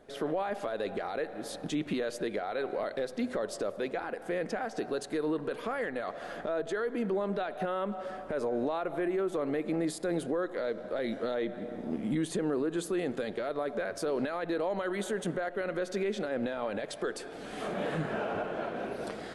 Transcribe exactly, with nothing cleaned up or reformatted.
For Wi-Fi, they got it. G P S, they got it. S D card stuff, they got it. Fantastic. Let's get a little bit higher now. Uh, Jerry B Blum dot com has a lot of videos on making these things work. I, I, I used him religiously, and thank God like that. So now I did all my research and background investigation. I am now an expert.